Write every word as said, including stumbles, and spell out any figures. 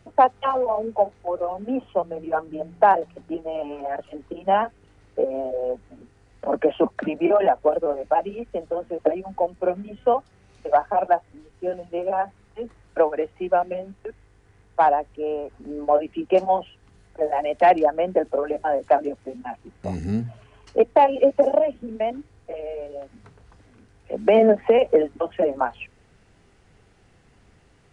atado a un compromiso medioambiental que tiene Argentina, eh, porque suscribió el Acuerdo de París, entonces hay un compromiso de bajar las emisiones de gases progresivamente para que modifiquemos planetariamente el problema del cambio climático. Uh-huh. Esta, este régimen eh, vence el doce de mayo.